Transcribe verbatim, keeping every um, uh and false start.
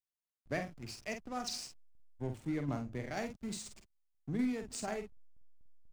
Wert ist etwas, wofür man bereit ist, Mühe, Zeit